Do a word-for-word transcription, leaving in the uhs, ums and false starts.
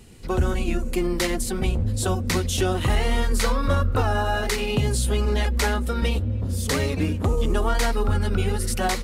But only you can dance for me. So put your hands on my body and swing that crown for me. Baby, you know I love it when the music's loud.